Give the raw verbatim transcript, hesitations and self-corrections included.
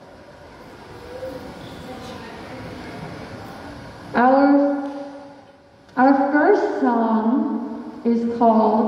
Our, our first song is called